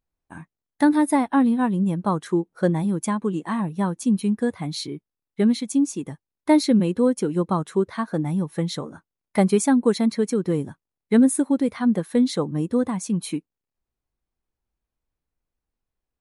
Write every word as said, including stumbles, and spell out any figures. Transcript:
当她在二零二零年爆出和男友加布里埃尔要进军歌坛时，人们是惊喜的，但是没多久又爆出她和男友分手了，感觉像过山车就对了，人们似乎对他们的分手没多大兴趣。